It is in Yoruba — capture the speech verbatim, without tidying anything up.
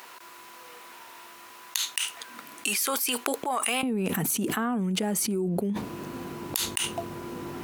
Ìsọtí púpọ̀ ẹ̀rin àti àrún já sí ogún.